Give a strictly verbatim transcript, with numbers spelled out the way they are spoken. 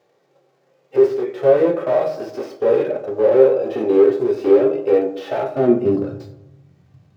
His Victoria Cross is displayed at the Royal Engineers Museum in Chatham, England.